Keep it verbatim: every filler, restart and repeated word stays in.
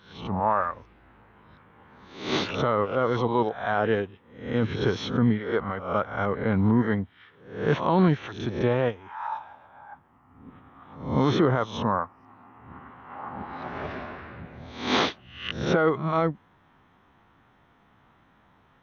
tomorrow. So that was a little added impetus for me to get my butt out and moving, if only for today. We'll see what happens tomorrow. So my